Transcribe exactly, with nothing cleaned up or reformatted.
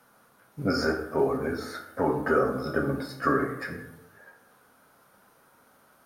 The police put down the demonstration.